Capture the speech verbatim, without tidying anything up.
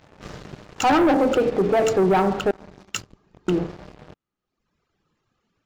How long does it take to get to Yangtze Butte?